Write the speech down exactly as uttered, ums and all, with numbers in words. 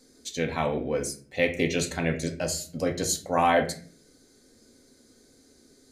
understood how it was picked. They just kind of just, like described